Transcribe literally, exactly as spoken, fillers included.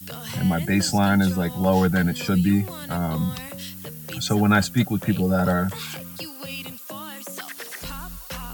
and my baseline is like lower than it should be. Um, so when I speak with people that are